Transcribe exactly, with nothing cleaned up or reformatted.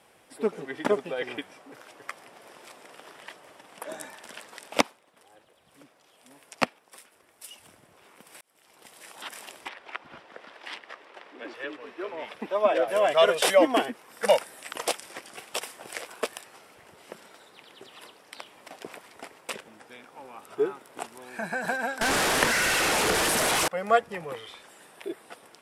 Stop me, stop me. Like it. Давай, давай, короче, снимай. Come on. Поймать не можешь.